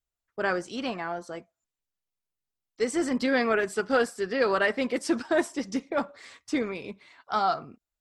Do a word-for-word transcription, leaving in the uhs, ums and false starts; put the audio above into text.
what I was eating, I was like, this isn't doing what it's supposed to do, what I think it's supposed to do to me. Um,